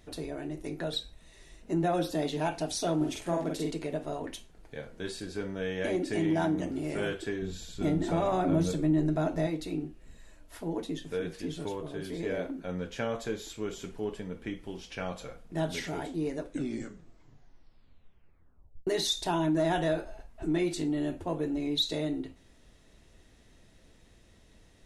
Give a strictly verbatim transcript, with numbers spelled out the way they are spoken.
or anything, because in those days you had to have so much property to get a vote. Yeah, this is in the eighteen thirties. Yeah. In, oh, it must have been in about the eighteen forties or fifties, forties, yeah. yeah. And the Chartists were supporting the People's Charter. That's right, was, yeah. The, yeah. This time they had a, a meeting in a pub in the East End.